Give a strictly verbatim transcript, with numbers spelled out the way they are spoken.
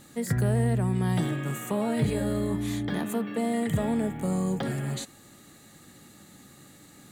It's good on my end before you. Never been vulnerable, but I